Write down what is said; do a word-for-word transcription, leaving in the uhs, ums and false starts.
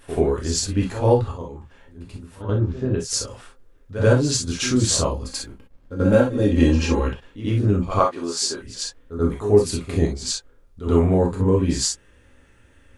for it is to be called home and confined within itself. That is the true solitude, and that may be enjoyed even in populous cities and in the courts of kings, though more commodious